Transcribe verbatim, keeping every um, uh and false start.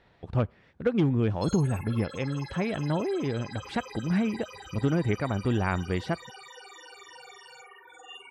thôi. Rất nhiều người hỏi tôi là bây giờ em thấy anh nói đọc sách cũng hay đó, mà tôi nói thiệt các bạn, tôi làm về sách